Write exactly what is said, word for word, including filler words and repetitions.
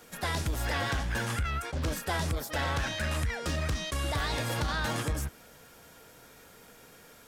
Gusta, gusta, gusta.